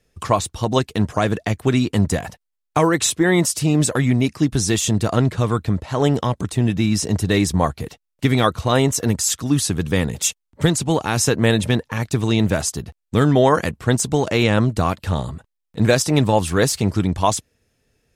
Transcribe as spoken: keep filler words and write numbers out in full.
across public and private equity and debt. Our experienced teams are uniquely positioned to uncover compelling opportunities in today's market, giving our clients an exclusive advantage. Principal Asset Management actively invested. Learn more at principal a m dot com. Investing involves risk, including possible